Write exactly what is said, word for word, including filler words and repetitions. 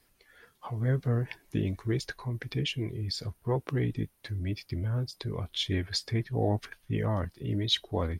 However, the increased competition is appropriated to meet demands to achieve state-of-the-art image quality.